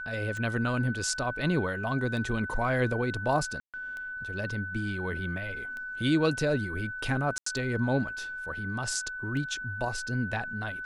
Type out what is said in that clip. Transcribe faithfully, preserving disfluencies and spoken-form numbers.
I have never known him to stop anywhere longer than to inquire the way to Boston, and to let him be where he may. He will tell you he cannot stay a moment, for he must reach Boston that night.